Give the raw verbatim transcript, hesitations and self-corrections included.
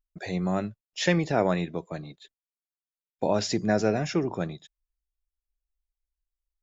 پیمان چه می توانید بکنید؟ با آسیب نزدن شروع کنید.